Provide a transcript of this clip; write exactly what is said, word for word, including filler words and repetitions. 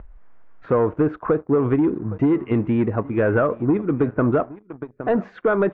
So if this quick little video did indeed help you guys out, leave it a big thumbs up and subscribe my channel.